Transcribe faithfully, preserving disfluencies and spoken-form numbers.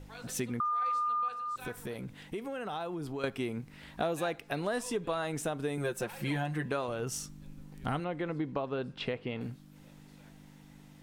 signaling the thing. Even when I was working, I was like, unless you're buying something that's a few hundred dollars, I'm not going to be bothered checking